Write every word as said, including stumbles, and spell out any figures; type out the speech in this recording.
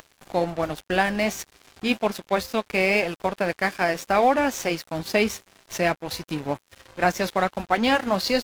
con buenos planes y por supuesto que el corte de caja a esta hora, seis con seis, sea positivo. Gracias por acompañarnos y